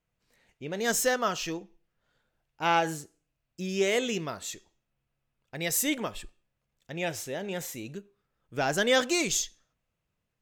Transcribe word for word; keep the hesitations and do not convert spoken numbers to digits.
אם אני אעשה משהו, אז יהיה לי משהו. אני אשיג משהו. אני אעשה, אני אשיג, ואז אני ארגיש.